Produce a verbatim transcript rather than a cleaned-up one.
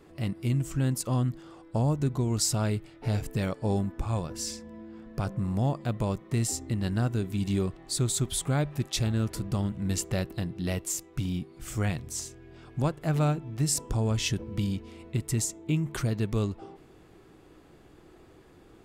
an influence on, or the Gorosei have their own powers. But more about this in another video, so subscribe the channel to don't miss that, and let's be friends. Whatever this power should be, it is incredible.